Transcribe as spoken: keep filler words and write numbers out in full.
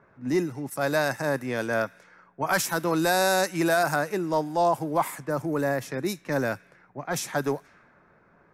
يضلله فلا هادي له وأشهد أن لا إله إلا الله وحده لا شريك له وأشهد